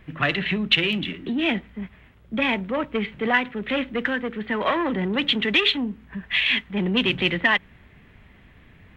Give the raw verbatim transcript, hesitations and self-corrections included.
Quite a few changes. Yes. Uh, Dad bought this delightful place because it was so old and rich in tradition. Then immediately decided...